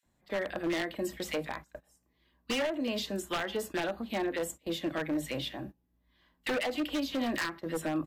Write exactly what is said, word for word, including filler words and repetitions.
of Americans for Safe Access. We are the nation's largest medical cannabis patient organization. Through education and activism,